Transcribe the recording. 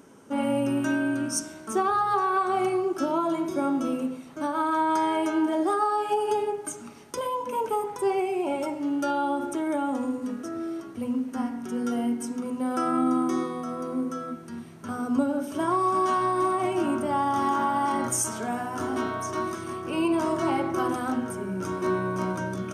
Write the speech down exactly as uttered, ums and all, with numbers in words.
Time calling from me, I'm the light, blinking at the end of the road. Blink back to let me know I'm a fly that's trapped in a web, but I'm